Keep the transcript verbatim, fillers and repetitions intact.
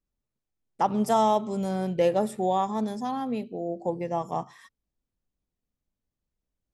남자분은 내가 좋아하는 사람이고, 거기다가